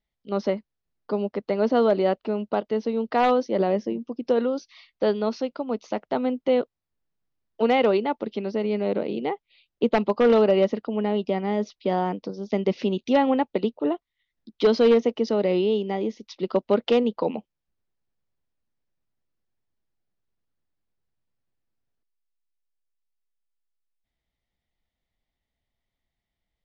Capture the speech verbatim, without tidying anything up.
No sé, como que tengo esa dualidad que en parte soy un caos y a la vez soy un poquito de luz, entonces no soy como exactamente una heroína, porque no sería una heroína, y tampoco lograría ser como una villana despiadada, entonces en definitiva en una película, yo soy ese que sobrevive y nadie se explicó por qué ni cómo.